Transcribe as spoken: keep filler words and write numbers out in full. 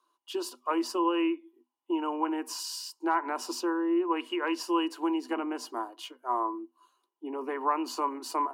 just isolate, you know, when it's not necessary. Like, he isolates when he's got a mismatch. Um, you know, they run some some